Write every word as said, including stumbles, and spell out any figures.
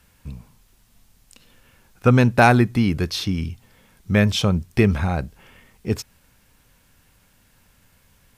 The mentality that she mentioned Tim had, it's